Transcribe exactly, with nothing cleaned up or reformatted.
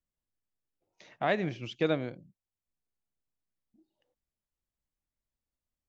عادي مش مشكله م...